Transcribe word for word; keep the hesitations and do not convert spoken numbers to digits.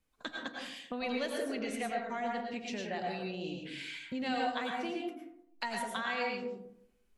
When we listen, we discover part of the picture that we need. You know, I think as I